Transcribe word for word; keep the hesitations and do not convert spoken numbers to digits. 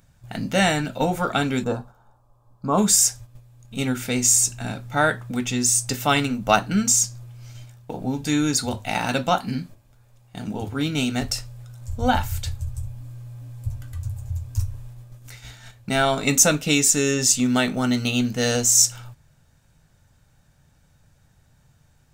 And then over under the M O S interface uh, part, which is defining buttons, what we'll do is we'll add a button and we'll rename it left. Now, in some cases, you might want to name this